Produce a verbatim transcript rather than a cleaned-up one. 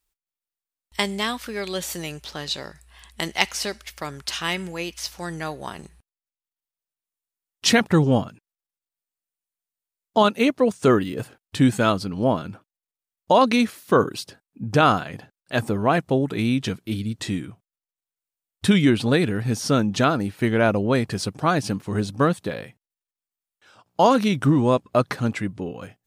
And now for your listening pleasure, an excerpt from Time Waits for No One. Chapter one. On April thirtieth, two thousand one, Augie First died at the ripe old age of eighty-two. Two years later, his son Johnny figured out a way to surprise him for his birthday. Augie grew up a country boy,